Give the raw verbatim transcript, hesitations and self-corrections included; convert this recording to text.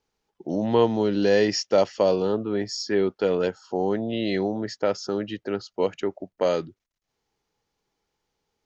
Uma mulher está falando em seu telefone em uma estação de transporte ocupado.